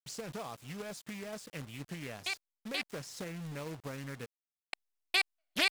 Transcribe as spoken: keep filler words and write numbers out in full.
percent off U S P S and U P S. Make the same no-brainer